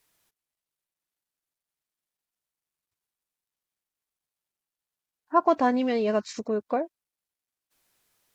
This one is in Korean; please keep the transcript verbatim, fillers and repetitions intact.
하고 다니면 얘가 죽을걸?